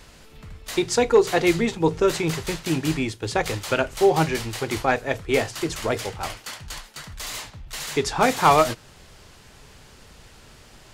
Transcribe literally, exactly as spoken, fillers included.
It cycles at a reasonable thirteen to fifteen B Bs per second, but at four hundred twenty-five F P S it's rifle power. Its high power